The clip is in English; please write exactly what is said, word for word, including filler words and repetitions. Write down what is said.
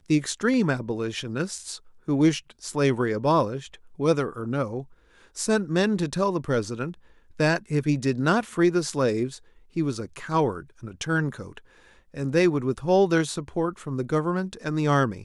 The extreme abolitionists, who wished slavery abolished, whether or no, sent men to tell the president that if he did not free the slaves, he was a coward and a turncoat, and they would withhold their support from the government and the army.